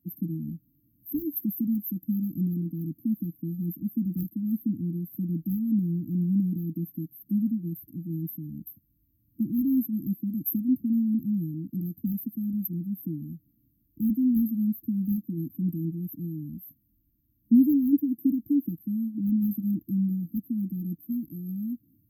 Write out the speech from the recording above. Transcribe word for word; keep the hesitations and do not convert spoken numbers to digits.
of today. First, the city of Sakata and Yamagata Prefecture has issued evacuation orders for the Darama and Yamada districts due to the risk of landslides. The orders were issued at seven twenty-one a m and are classified as level four, urging residents to evacuate from dangerous areas. Moving on to Akita Prefecture, one resident in the Hachiragata Tree area